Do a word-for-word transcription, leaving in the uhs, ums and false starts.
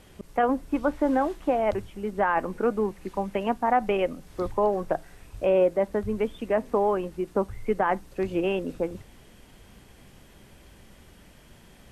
Então, se você não quer utilizar um produto que contenha parabenos por conta é, dessas investigações de toxicidade estrogênica,